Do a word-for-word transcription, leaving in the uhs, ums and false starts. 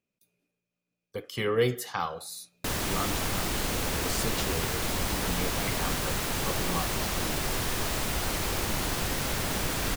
The curate's house, Blount House, was situated in the nearby hamlet of Lunt.